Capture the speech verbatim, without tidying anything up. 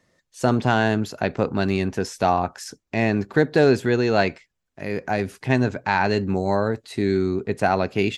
Sometimes I put money into stocks, and crypto is really like I, I've kind of added more to its allocation.